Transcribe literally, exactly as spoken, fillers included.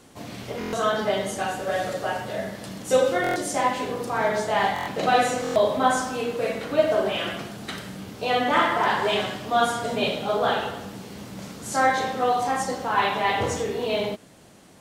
It goes on to then discuss the red reflector. So first, the statute requires that the bicycle must be equipped with a lamp, and that that lamp must emit a light. Sergeant Pearl testified that Mister Ian